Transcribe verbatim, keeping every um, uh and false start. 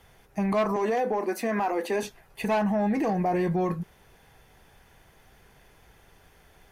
انگار رویای برد تیم مراکش که تنها امید اون برای برد